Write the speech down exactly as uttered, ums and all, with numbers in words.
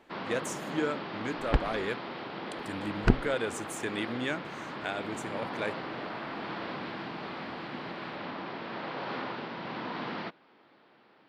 jetzt hier mit dabei. Den lieben Luca, der sitzt hier neben mir. Er will sich auch gleich...